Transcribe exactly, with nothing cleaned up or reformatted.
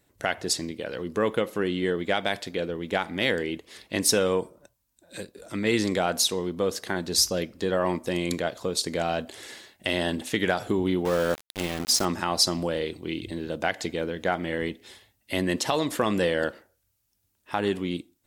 practicing together. We broke up for a year. We got back together. We got married. And so uh, amazing God story. We both kind of just like did our own thing, got close to God and figured out who we were. And somehow, some way we ended up back together, got married. And then tell them from there, how did we